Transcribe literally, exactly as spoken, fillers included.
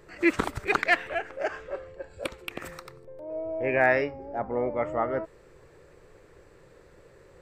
Hey guys, आप लोगों का स्वागत।